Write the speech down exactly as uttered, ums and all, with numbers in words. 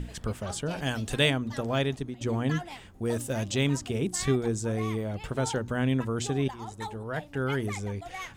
professor, and today I'm delighted to be joined with uh, James Gates, who is a uh, professor at Brown University. He's the director, he's a